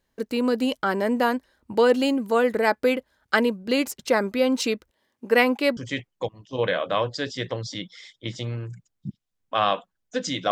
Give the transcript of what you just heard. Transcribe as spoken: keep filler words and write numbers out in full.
सर्तीं मदीं आनंदान Berlin world rapid आनी ब्लिट्झ चॅम्पियनशीप, ग्रेंके 出去工作了，然后这些东西已经啊、自己